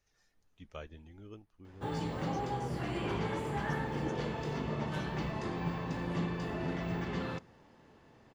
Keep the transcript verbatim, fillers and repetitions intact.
Die beiden jüngeren Brüder sind